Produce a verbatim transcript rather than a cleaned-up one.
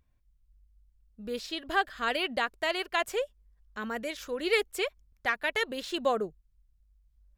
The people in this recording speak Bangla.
বেশিরভাগ হাড়ের ডাক্তারের কাছেই আমাদের শরীরের চেয়ে টাকাটা বেশি বড়।